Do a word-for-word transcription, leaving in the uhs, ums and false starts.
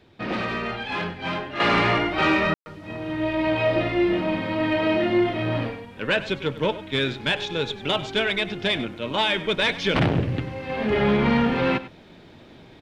The Red Sifter Brook is matchless, blood-stirring entertainment, alive with action.